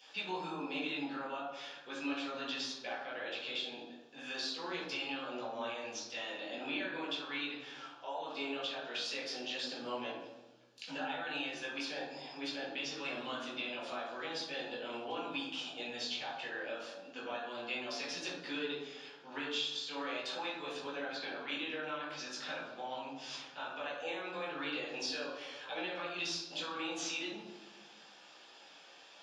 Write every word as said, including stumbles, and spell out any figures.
people who maybe didn't grow up with much religious background or education, the story of Daniel and the lion's den. And we are going to read all of Daniel chapter six in just a moment. The irony is that we spent we spent basically a month in Daniel five. We're going to spend um, one week in this chapter of the Bible in Daniel six. It's a good, rich story. I toyed with whether I was going to read it or not because it's kind of long, uh, but I am going to read it. And so I'm going to invite you to, to remain seated.